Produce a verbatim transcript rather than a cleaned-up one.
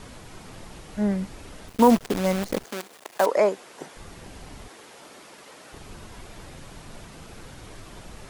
مم. ممكن يعني مش أكيد أوقات.